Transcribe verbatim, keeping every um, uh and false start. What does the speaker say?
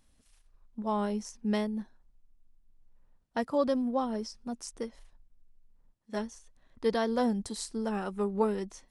Wise men. I call them wise, not stiff. Thus did I learn to slur over words